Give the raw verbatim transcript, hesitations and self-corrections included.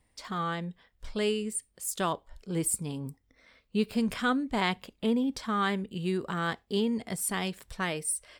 time, please stop listening. You can come back anytime you are in a safe place